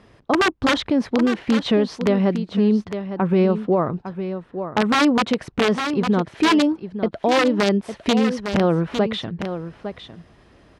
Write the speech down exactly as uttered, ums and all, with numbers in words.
Over Plushkin's wooden features there had gleamed a ray of warmth, a ray which expressed, if not feeling, at all events, feeling's pale reflection.